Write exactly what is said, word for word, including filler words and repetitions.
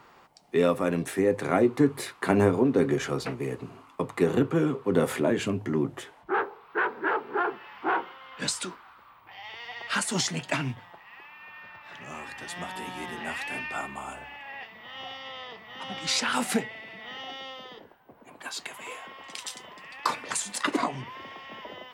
Wer auf einem Pferd reitet, kann heruntergeschossen werden. Ob Gerippe oder Fleisch und Blut. Hörst du? Hasso schlägt an. Ach, das macht er jede Nacht ein paar Mal. Aber die Schafe. Nimm das Gewehr. Komm, lass uns abhauen.